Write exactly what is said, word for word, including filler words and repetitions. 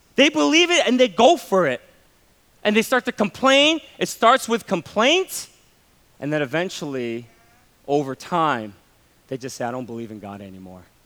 They believe it and they go for it. And they start to complain. It starts with complaint. And then eventually, over time, they just say, I don't believe in God anymore.